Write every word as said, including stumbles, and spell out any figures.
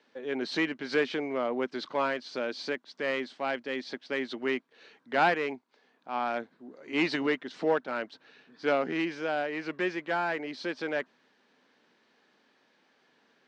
in a seated position uh, with his clients uh, six days, five days, six days a week, guiding. Uh, easy week is four times. So he's uh, he's a busy guy, and he sits in that